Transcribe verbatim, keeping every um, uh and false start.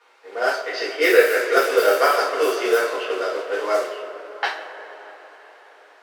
Además, exigir el reemplazo de las bajas producidas con soldados peruanos.